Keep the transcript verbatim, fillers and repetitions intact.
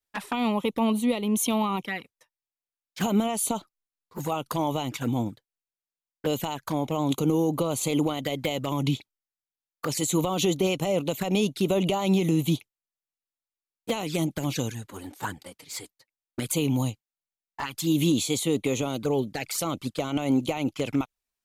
la fin ont répondu à l'émission Enquête. J'aimerais ça, pouvoir convaincre le monde. Le faire comprendre que nos gars, c'est loin d'être des bandits. Que c'est souvent juste des pères de famille qui veulent gagner leur vie. Y a rien de dangereux pour une femme d'être ici. Mais tu sais, moi, à T V, c'est sûr que j'ai un drôle d'accent pis qu'il y en a une gang qui remarque